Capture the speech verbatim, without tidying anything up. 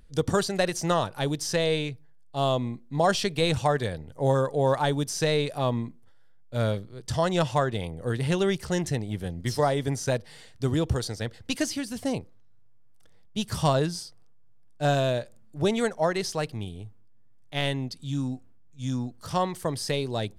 The person that it's not, I would say um, Marcia Gay Harden, or or I would say um, uh, Tonya Harding, or Hillary Clinton even, before I even said the real person's name. Because here's the thing. Because uh, when you're an artist like me, and you you come from, say, like